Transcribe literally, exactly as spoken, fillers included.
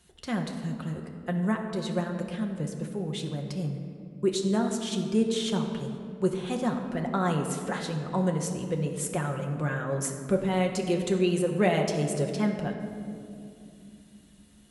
stripped out of her cloak and wrapped it around the canvas before she went in, which last she did sharply, with head up and eyes flashing ominously beneath scowling brows, prepared to give Therese a rare taste of temper.